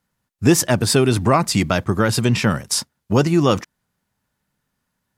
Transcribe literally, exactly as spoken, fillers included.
This episode is brought to you by Progressive Insurance. Whether you love